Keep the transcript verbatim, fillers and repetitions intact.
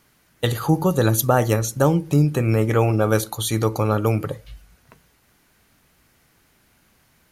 El jugo de las bayas da un tinte negro una vez cocido con la lumbre.